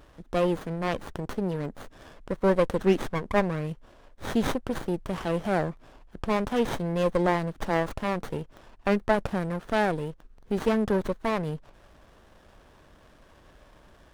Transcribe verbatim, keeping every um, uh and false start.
of days and nights' continuance before they could reach Montgomery, she should proceed to Hay Hill, a plantation near the line of Charles County, owned by Colonel Fairlie, whose young daughter Fanny